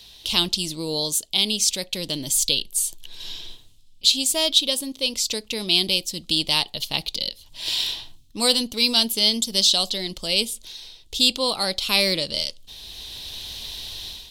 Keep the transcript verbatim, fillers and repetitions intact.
county's rules any stricter than the state's. She said she doesn't think stricter mandates would be that effective. More than three months into the shelter in place, people are tired of it.